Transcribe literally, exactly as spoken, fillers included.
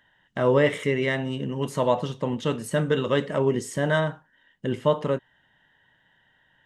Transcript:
اواخر يعني نقول سبعتاشر تمنتاشر ديسمبر لغايه اول السنه الفتره